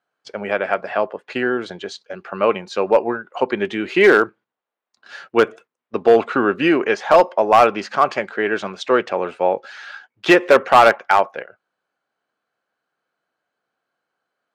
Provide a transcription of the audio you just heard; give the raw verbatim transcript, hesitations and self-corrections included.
and we had to have the help of peers and just and promoting. So what we're hoping to do here with the Bold Crew Review is help a lot of these content creators on the Storytellers Vault get their product out there.